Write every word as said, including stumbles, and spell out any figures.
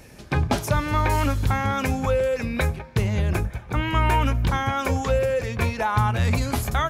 But I'm gonna find a way to make it better. I'm gonna find a way to get out of here. Start